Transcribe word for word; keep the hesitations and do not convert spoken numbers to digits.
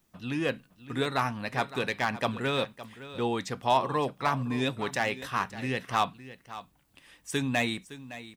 เลือดเรื้อรังนะครับเกิดอาการกำเริบโดยเฉพาะโรคกล้ามเนื้อหัวใจขาดเลือดครับซึ่งใน